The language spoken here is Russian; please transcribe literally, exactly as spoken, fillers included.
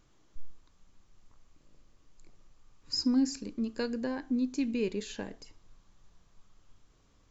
в смысле никогда не тебе решать